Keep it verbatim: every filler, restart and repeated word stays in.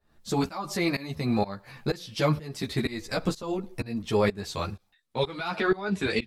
So without saying anything more, let's jump into today's episode and enjoy this one. Welcome back, everyone, to the